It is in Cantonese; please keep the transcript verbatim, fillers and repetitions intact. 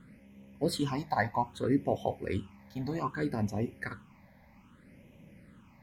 好似喺大角咀博學里見到有雞蛋仔格